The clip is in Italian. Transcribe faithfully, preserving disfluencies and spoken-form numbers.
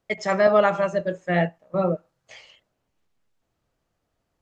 E c'avevo la frase perfetta, vabbè.